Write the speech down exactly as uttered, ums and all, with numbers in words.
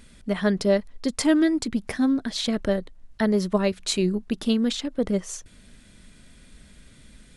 The hunter determined to become a shepherd, and his wife too became a shepherdess.